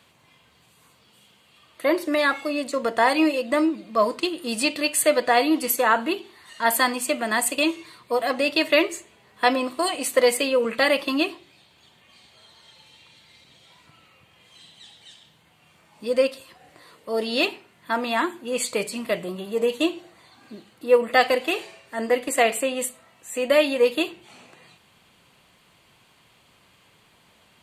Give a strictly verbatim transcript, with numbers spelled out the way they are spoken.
Friends, मैं आपको ये जो बता रही हूँ एकदम बहुत ही इजी ट्रिक से बता रही हूँ, जिससे आप भी आसानी से बना सकें। और अब देखिए फ्रेंड्स, हम इनको इस तरह से ये उल्टा रखेंगे। ये देखिए, और ये हम यहाँ ये स्टिचिंग कर देंगे। ये देखिए, ये उल्टा करके अंदर की साइड से ये सीधा, ये देखिए